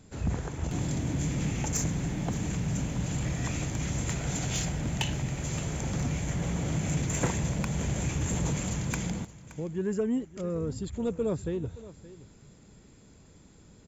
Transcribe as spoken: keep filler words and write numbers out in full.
Bon bien les amis, euh, c'est ce qu'on appelle un fail.